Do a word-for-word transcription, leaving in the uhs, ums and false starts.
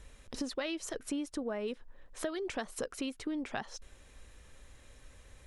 But as wave succeeds to wave, so interest succeeds to interest.